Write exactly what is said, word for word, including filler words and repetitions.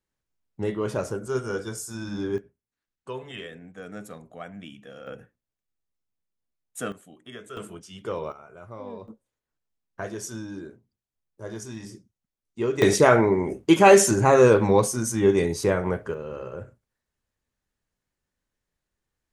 美国小城镇的就是公园的那种管理的政府一个政府机构啊，然后嗯它就是它就是有点像一开始它的模式是有点像那个